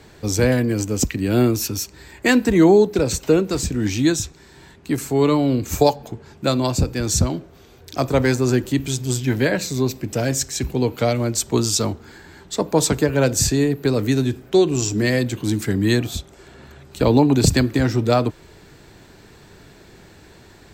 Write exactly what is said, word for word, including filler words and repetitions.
as hérnias das crianças, entre outras tantas cirurgias que foram foco da nossa atenção através das equipes dos diversos hospitais que se colocaram à disposição. Só posso aqui agradecer pela vida de todos os médicos, enfermeiros, que ao longo desse tempo têm ajudado